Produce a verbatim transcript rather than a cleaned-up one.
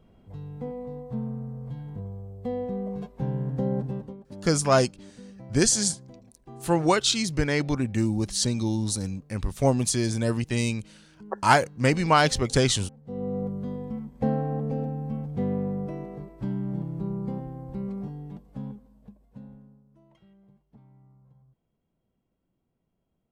Because, like, this is, for what she's been able to do with singles and, and performances and everything, I maybe my expectations.